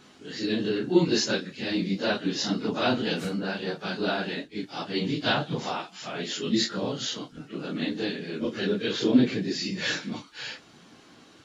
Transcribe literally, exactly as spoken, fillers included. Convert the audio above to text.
presidente del Bundestag, che ha invitato il Santo Padre ad andare a parlare. Il Papa è invitato, fa, fa il suo discorso, naturalmente eh, per le persone che desiderano